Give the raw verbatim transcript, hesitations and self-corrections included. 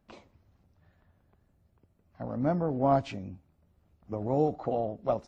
I remember watching the roll call, well,